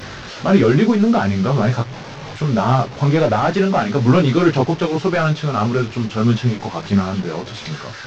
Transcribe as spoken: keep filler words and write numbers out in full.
많이 열리고 있는 거 아닌가? 많이 가, 좀 나, 관계가 나아지는 거 아닌가? 물론 이거를 적극적으로 소비하는 층은 아무래도 좀 젊은 층일 것 같기는 한데 어떻습니까?